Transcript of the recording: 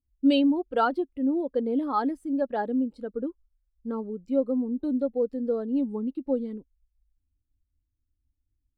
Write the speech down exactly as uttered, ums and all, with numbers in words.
మేము ప్రాజెక్టును ఒక నెల ఆలస్యంగా ప్రారంభించినప్పుడు నా ఉద్యోగం ఉంటుందో పోతుందో అని వణికిపోయాను.